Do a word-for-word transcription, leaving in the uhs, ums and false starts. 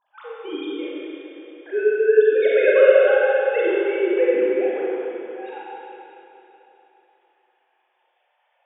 นี่เนี่ยคือคือยังไม่ระเบิดนะในยุคที่เป็นอยู่เนี่ย